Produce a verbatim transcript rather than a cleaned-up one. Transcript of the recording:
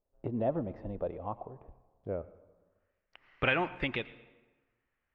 it never makes anybody awkward. Yeah. But I don't think it